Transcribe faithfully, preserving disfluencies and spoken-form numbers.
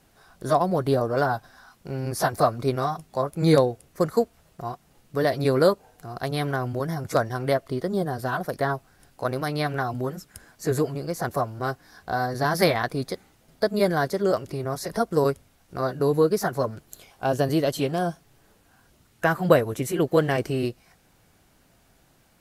rõ một điều, đó là um, sản phẩm thì nó có nhiều phân khúc đó, với lại nhiều lớp đó. Anh em nào muốn hàng chuẩn, hàng đẹp thì tất nhiên là giá nó phải cao. Còn nếu mà anh em nào muốn sử dụng những cái sản phẩm uh, giá rẻ thì chất, tất nhiên là chất lượng thì nó sẽ thấp rồi. Đó, đối với cái sản phẩm uh, dàn di đại chiến uh, K không bảy của chiến sĩ lục quân này thì